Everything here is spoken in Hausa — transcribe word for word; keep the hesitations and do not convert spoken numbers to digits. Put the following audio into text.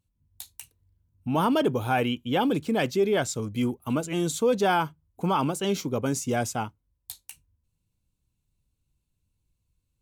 Muhammadu Buhari ya mulki Najeriya sau biyu a matsayin soja kuma a matsayin shugaban siyasa.